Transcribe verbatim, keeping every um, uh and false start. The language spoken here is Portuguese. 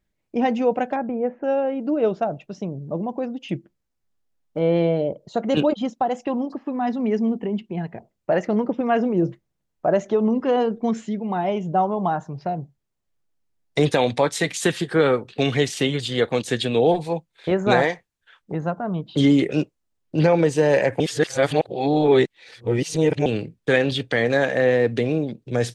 irradiou pra cabeça e doeu, sabe? Tipo assim, alguma coisa do tipo. É, Só que depois disso, parece que eu nunca fui mais o mesmo no treino de perna, cara. Parece que eu nunca fui mais o mesmo. Parece que eu nunca consigo mais dar o meu máximo, sabe? Então, pode ser que você fica com receio de acontecer de novo, Exato, né? exatamente. E n- não, mas é, é como se você quiser falar, o, o vício em treino de perna é bem mais